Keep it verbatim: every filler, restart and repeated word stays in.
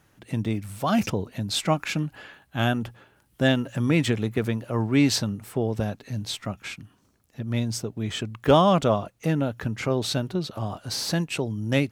indeed vital instruction, and then immediately giving a reason for that instruction. It means that we should guard our inner control centers, our essential nature